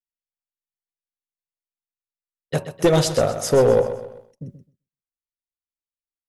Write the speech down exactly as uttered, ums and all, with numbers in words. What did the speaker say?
やってました。そう。